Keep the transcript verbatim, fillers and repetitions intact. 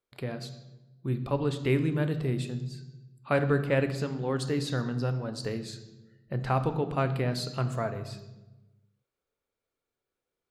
podcast. We publish daily meditations, Heidelberg Catechism Lord's Day sermons on Wednesdays, and topical podcasts on Fridays.